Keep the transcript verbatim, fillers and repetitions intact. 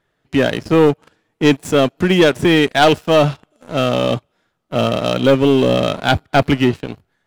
A P I. So it's uh, pretty, I'd say, alpha uh, uh, level uh, ap application.